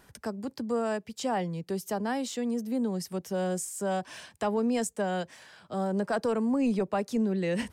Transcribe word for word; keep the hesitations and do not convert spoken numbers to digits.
как будто бы печальней. То есть она еще не сдвинулась вот с того места, на котором мы ее покинули